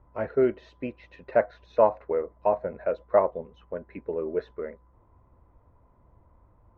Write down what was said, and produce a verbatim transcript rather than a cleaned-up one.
I heard speech-to-text software often has problems when people are whispering.